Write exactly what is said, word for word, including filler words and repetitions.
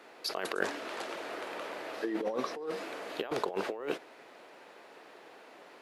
Sniper. Are you going for it? Yeah, I'm going for it.